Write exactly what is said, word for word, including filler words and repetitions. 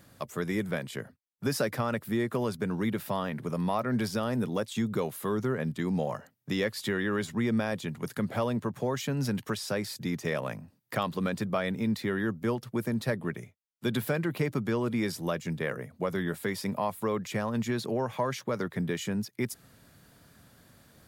up for the adventure. This iconic vehicle has been redefined with a modern design that lets you go further and do more. The exterior is reimagined with compelling proportions and precise detailing, complemented by an interior built with integrity. The Defender capability is legendary. Whether you're facing off-road challenges or harsh weather conditions, it's